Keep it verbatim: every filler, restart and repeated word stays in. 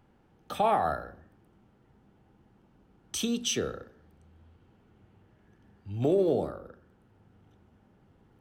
car, teacher, more,